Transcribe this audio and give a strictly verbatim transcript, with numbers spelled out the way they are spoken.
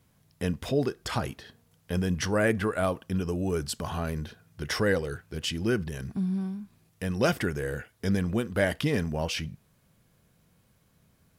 and pulled it tight and then dragged her out into the woods behind the trailer that she lived in mm-hmm. and left her there and then went back in while she